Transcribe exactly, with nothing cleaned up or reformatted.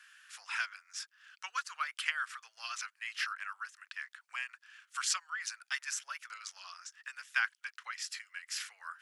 Heavens, but what do I care for the laws of nature and arithmetic when, for some reason, I dislike those laws and the fact that twice two makes four?